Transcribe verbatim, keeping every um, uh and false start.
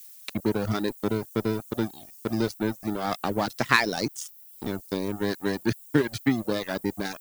keep it a hundred for the for the for the for the listeners. You know, I, I watched the highlights. You know what I'm saying? Read read read the feedback. I did not